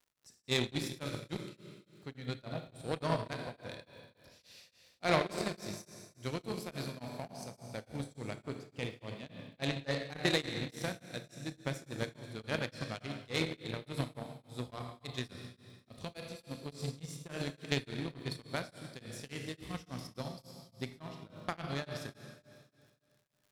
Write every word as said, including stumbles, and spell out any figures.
Et Winston Duke, connu notamment pour son rôle dans Black Panther. Alors, le synopsis. De retour dans sa maison d'enfance, à Santa Cruz sur la côte californienne, Adelaide Wilson a décidé de passer des vacances de rêve avec son mari, Gabe, et leurs deux enfants, Zora et Jason. Un traumatisme aussi mystérieux qui révolu refait surface suite à une série d'étranges coïncidences qui déclenchent la paranoïa de cette vie.